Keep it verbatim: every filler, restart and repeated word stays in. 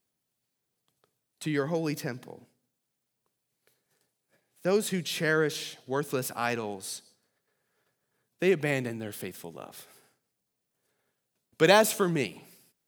to your holy temple. Those who cherish worthless idols, they abandon their faithful love. But as for me,